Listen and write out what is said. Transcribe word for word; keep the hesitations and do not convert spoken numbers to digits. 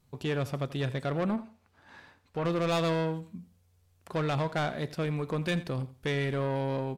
quiero zapatillas de carbono. Por otro lado, con las Hoka estoy muy contento, pero